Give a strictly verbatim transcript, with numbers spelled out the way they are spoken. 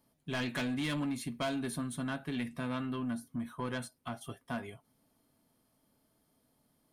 La Alcaldía Municipal de Sonsonate le está dando unas mejoras a su estadio.